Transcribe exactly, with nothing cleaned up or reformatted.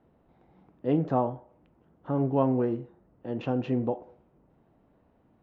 Eng Tow Han Guangwei and Chan Chin Bock